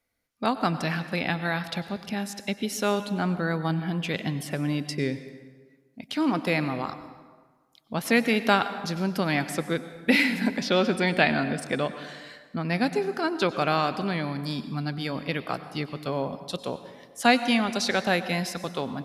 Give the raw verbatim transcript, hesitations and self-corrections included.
Welcome to Happily Ever After Podcast Episode ナンバーワンハンドレッドセブンティーツー。今日のテーマは忘れていた自分との約束ってなんか小説みたいなんですけど、ネガティブ感情からどのように学びを得るかっていうことをちょっと最近私が体験したことを